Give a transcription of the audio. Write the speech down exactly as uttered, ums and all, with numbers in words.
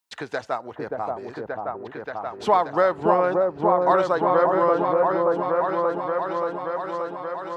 because that's not what hip hop is. That's not what hip hop is. So I rev run artists like Rev Run.